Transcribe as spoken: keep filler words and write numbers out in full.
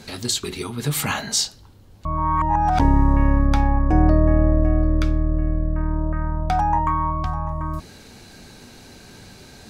share this video with your friends.